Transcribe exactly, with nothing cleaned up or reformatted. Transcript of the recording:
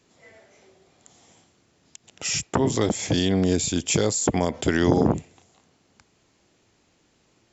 что за фильм я сейчас смотрю